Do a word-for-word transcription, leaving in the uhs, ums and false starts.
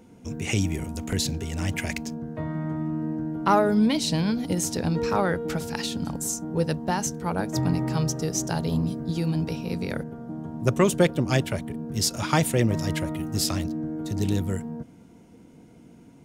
behavior of the person being eye-tracked. Our mission is to empower professionals with the best products when it comes to studying human behavior. The ProSpectrum eye tracker is a high frame rate eye tracker designed to deliver